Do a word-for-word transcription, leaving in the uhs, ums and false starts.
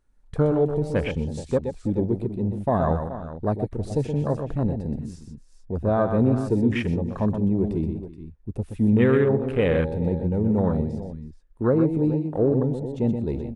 Eternal processions stepped through the wicket in file like a procession of penitents, without any solution of continuity, with a funereal care to make no noise, gravely, almost gently,